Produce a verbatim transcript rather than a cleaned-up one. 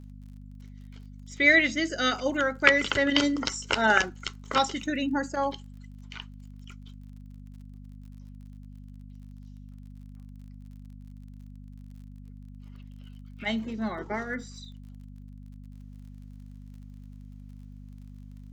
Spirit, is this uh, older Aquarius feminine uh, prostituting herself? Main female reverse.